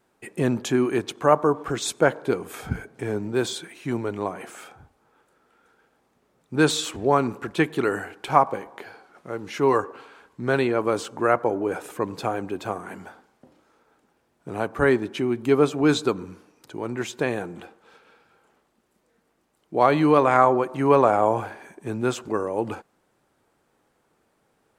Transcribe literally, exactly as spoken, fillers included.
into its proper perspective in this human life. This one particular topic, I'm sure many of us grapple with from time to time. And I pray that you would give us wisdom to understand why you allow what you allow in this world,